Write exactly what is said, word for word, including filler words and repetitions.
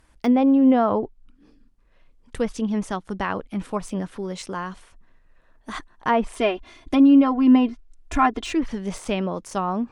And then you know, twisting himself about and forcing a foolish laugh, I say, then you know we may try the truth of this same old song.